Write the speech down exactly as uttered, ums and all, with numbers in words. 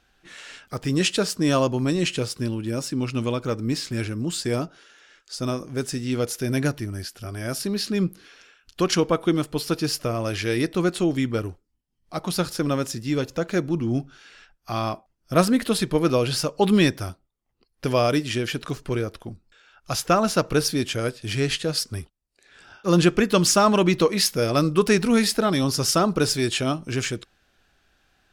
A tí nešťastní alebo menej šťastní ľudia si možno veľakrát myslia, že musia sa na veci dívať z tej negatívnej strany. A ja si myslím, to, čo opakujeme v podstate stále, že je to vecou výberu. Ako sa chcem na veci dívať, také budú. A raz mi kto si povedal, že sa odmieta tváriť, že je všetko v poriadku. A stále sa presviečať, že je šťastný. Lenže pritom sám robí to isté, len do tej druhej strany on sa sám presvieča, že všetko.